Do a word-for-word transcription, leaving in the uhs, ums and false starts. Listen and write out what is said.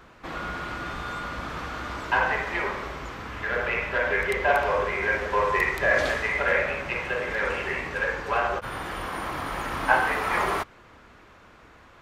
Attenzione, si rammenta che è vietato aprire le porte esterne dei treni e salire o scendere quando... Attenzione.